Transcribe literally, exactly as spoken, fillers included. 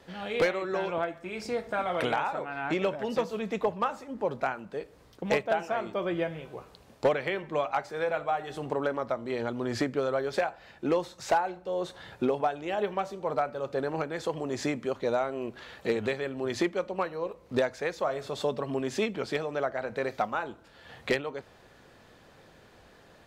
No, y pero lo, los Haití sí está la claro, y los puntos acceso. turísticos más importantes como está el Salto ahí. de Yanigua. Por ejemplo, acceder al valle es un problema también, al municipio del Valle. O sea, los saltos, los balnearios más importantes los tenemos en esos municipios que dan eh, desde el municipio de Atomayor de acceso a esos otros municipios, y es donde la carretera está mal, que es lo que...